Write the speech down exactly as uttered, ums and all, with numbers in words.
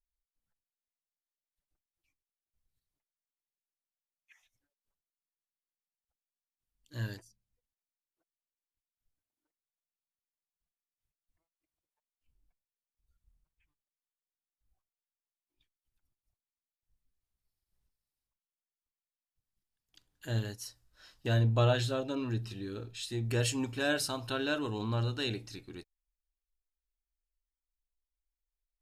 Evet. Evet. Yani barajlardan üretiliyor. İşte gerçi nükleer santraller var. Onlarda da elektrik üretiyor.